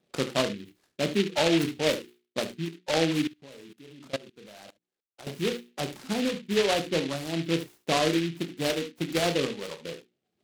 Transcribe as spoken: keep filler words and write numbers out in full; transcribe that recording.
Kirk Hutton. That dude always plays. Like, he always plays. Give him credit for that. I just, I kind of feel like the Rams are starting to get it together a little bit.